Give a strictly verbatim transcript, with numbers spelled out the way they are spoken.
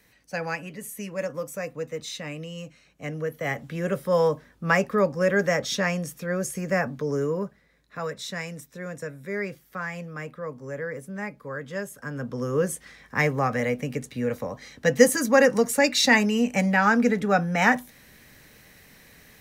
So I want you to see what it looks like with it shiny and with that beautiful micro glitter that shines through. See that blue? How it shines through. It's a very fine micro glitter. Isn't that gorgeous on the blues? I love it. I think it's beautiful. But this is what it looks like shiny. And now I'm going to do a matte